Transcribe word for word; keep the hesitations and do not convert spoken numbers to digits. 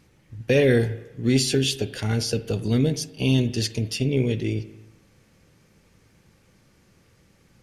Baer researched the concept of limits and discontinuity.